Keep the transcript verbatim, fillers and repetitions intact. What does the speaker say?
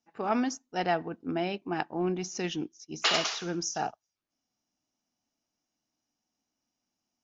I promised that I would make my own decisions, he said to himself.